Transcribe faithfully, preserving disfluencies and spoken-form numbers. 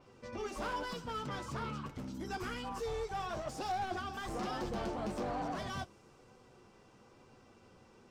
Who is always by my side. He's the mighty God, serve on my side. I have